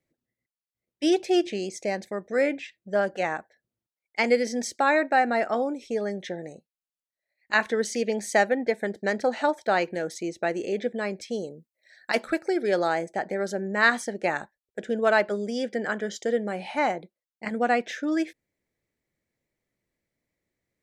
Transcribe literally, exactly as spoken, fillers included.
B T G stands for Bridge the Gap, and it is inspired by my own healing journey. After receiving seven different mental health diagnoses by the age of nineteen, I quickly realized that there was a massive gap between what I believed and understood in my head and what I truly